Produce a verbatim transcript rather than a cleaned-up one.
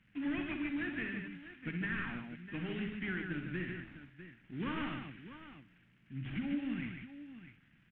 world that we live in. But now, the Holy Spirit does this. Love, and joy,